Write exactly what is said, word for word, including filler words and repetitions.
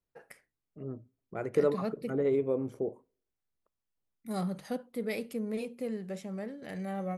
مم. بعد كده بحط تحط عليها ايه بقى من فوق؟ اه هتحط باقي كمية البشاميل، لان انا